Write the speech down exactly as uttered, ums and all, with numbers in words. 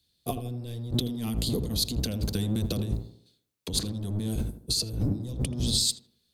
ale není to nějaký obrovský trend, který by tady v poslední době se měl tu